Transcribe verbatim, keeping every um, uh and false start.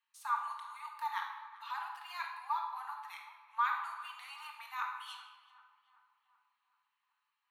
ᱥᱟᱹᱢᱩᱫ ᱦᱩᱭᱩᱜ ᱠᱟᱱᱟ ᱵᱷᱟᱨᱚᱛ ᱨᱮᱭᱟᱜ ᱜᱳᱣᱟ ᱯᱚᱱᱚᱛ ᱨᱮ ᱢᱟᱱᱰᱳᱵᱤ ᱱᱟᱹᱭ ᱨᱮ ᱢᱮᱱᱟᱜ ᱢᱤᱫ